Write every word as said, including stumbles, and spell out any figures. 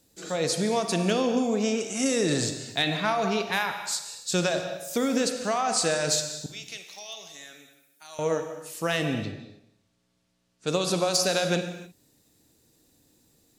Christ. We want to know who He is and how He acts, so that through this process, we can call Him our friend. For those of us that have been